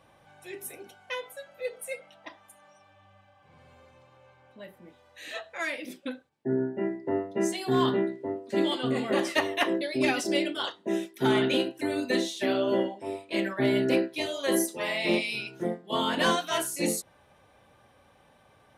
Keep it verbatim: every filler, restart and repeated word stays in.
Boots and cats and boots and cats. Play for me. Alright. Sing along. You won't know the words. Here we go. We just made them up. Punning through the show in a ridiculous way. One of us is